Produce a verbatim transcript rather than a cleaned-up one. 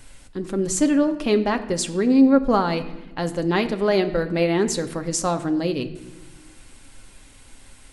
And from the citadel came back this ringing reply, as the Knight of Leyenburg made answer for his sovereign lady.